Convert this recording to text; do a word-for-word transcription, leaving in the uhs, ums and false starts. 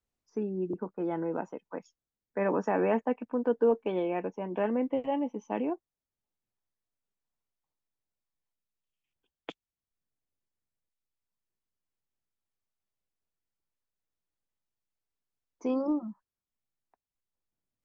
sí dijo que ya no iba a ser juez. Pero, o sea, ve hasta qué punto tuvo que llegar. O sea, ¿realmente era necesario? Sí,